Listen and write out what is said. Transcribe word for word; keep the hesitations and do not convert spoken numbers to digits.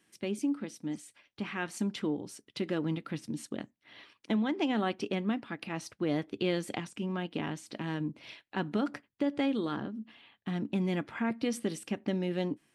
facing Christmas to have some tools to go into Christmas with. And one thing I like to end my podcast with is asking my guest um, a book that they love, um, and then a practice that has kept them moving